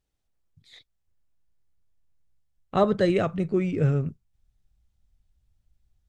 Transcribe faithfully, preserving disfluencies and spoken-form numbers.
आप बताइए, आपने कोई